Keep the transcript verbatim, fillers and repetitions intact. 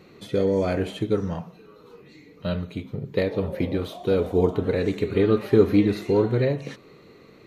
Ja, waar rustiger, maar dan heb ik tijd om video's te voor te bereiden. Ik heb redelijk veel video's voorbereid.